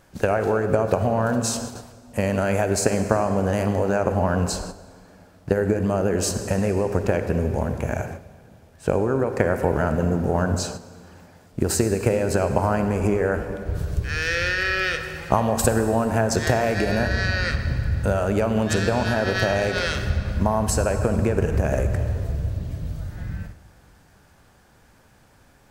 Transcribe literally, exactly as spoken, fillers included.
that I worry about the horns, and I have the same problem with an animal without horns. They're good mothers, and they will protect the newborn calf. So we're real careful around the newborns. You'll see the calves out behind me here. Almost everyone has a tag in it. The uh, young ones that don't have a tag, Mom said I couldn't give it a tag.